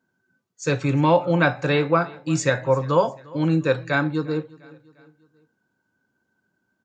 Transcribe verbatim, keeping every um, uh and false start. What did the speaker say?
Se firmó una tregua y se acordó un intercambio de